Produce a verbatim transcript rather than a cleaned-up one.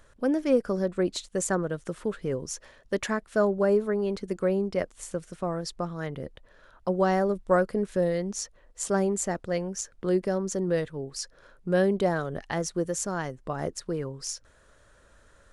When the vehicle had reached the summit of the foothills, the track fell wavering into the green depths of the forest behind it, a wail of broken ferns, slain saplings, bluegums and myrtles, mown down as with a scythe by its wheels.